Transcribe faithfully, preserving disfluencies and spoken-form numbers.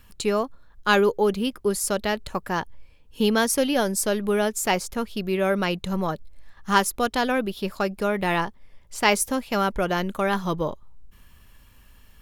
আৰু অধিক উচ্চতাত থকা হিমাচলী অঞ্চলবোৰত স্বাস্থ্য শিবিৰৰ মাধ্যমত হাস্পতালৰ বিশেষজ্ঞৰ দ্বাৰা স্বাস্থ্য সেৱা প্ৰদান কৰা হ'ব।